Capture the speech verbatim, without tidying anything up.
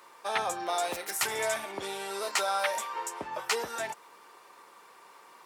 I'm I can see I knew I die. I feel like